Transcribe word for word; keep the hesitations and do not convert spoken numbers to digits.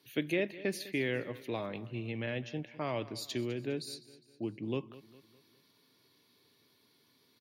forget his fear of flying, he imagined how the stewardess would look.